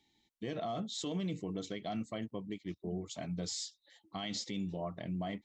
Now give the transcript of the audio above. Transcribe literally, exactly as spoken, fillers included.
There are so many folders like unfiled public reports and this Einstein bot and my